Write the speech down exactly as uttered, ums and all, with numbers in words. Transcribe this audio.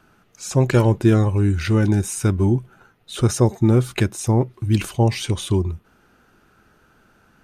cent quarante et un rue Johannes Sabot, soixante-neuf, quatre cents, Villefranche-sur-Saône